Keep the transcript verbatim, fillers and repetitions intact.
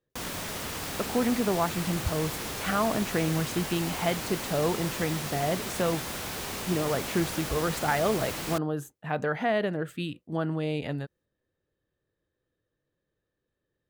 According to the Washington Post, Tal and Trang were sleeping head to toe in Trang's bed. So, you know, like true sleepover style, like one was had their head and their feet one way and then